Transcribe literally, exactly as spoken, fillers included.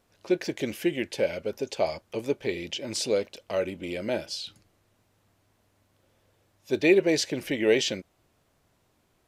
Click the Configure tab at the top of the page and select R D B M S. The Database Configuration